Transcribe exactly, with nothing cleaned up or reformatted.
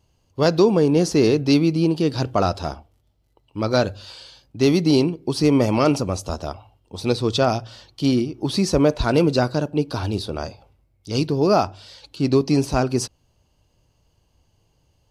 وہ دو مہینے سے دیوی دین کے گھر پڑا تھا، مگر دیوی دین اسے مہمان سمجھتا تھا۔ اس نے سوچا کہ اسی سمے تھانے میں جا کر اپنی کہانی سنائے۔ یہی تو ہوگا کہ دو تین سال کے